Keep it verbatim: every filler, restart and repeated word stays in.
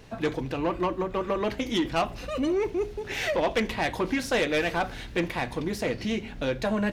เดี๋ยวผมจะลดลดลดลดลดลดให้อีกครับบอกว่าเป็นแขกคนพิเศษเลยนะครับเป็นแขกคนพิเศษที่เออเจ้าหน้า